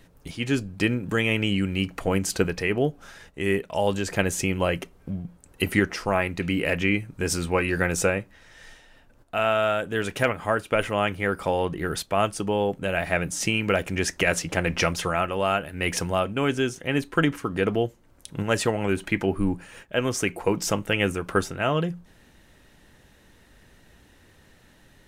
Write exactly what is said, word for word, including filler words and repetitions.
he just didn't bring any unique points to the table. It all just kind of seemed like if you're trying to be edgy, this is what you're going to say. Uh, there's a Kevin Hart special on here called Irresponsible that I haven't seen, but I can just guess he kind of jumps around a lot and makes some loud noises, and it's pretty forgettable unless you're one of those people who endlessly quote something as their personality.